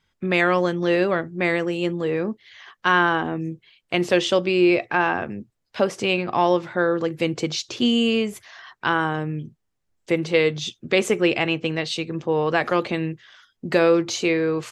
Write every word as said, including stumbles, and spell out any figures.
Meryl and Lou, or Marilee and Lou. Um, and so she'll be um, posting all of her like vintage teas, um, vintage, basically anything that she can pull. That girl can go to